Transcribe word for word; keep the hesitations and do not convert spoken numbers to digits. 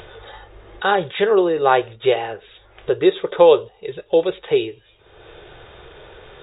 I generally like jazz, but this record is overstated.